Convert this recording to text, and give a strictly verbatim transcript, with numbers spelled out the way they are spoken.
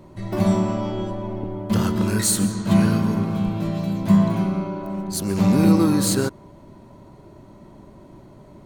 Так несуттєво змінилися